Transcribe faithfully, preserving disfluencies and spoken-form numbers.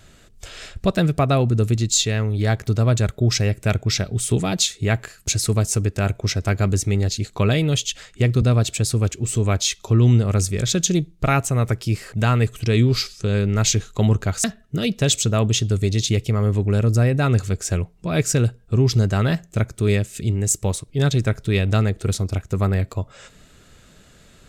Potem wypadałoby dowiedzieć się, jak dodawać arkusze, jak te arkusze usuwać, jak przesuwać sobie te arkusze tak, aby zmieniać ich kolejność, jak dodawać, przesuwać, usuwać kolumny oraz wiersze, czyli praca na takich danych, które już w naszych komórkach są. No i też przydałoby się dowiedzieć, jakie mamy w ogóle rodzaje danych w Excelu, bo Excel różne dane traktuje w inny sposób. Inaczej traktuje dane, które są traktowane jako